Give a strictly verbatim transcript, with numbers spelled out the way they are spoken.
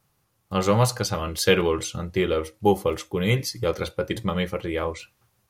Els homes caçaven cérvols, antílops, búfals, conills i altres petits mamífers i aus.